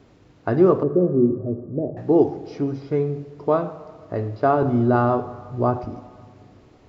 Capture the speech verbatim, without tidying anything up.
I knew a person who has met both Choo Keng Kwang and Jah Lelawati